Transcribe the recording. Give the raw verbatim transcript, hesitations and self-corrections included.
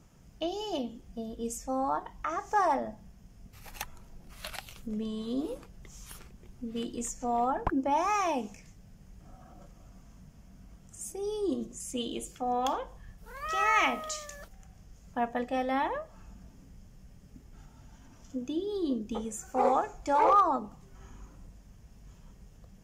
A. A is for apple. B. B is for bag. C. C is for cat. Purple color. D. D is for dog.